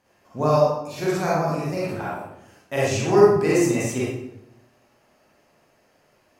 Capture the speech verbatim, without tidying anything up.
Well, here's what I want you to think about. As your business gets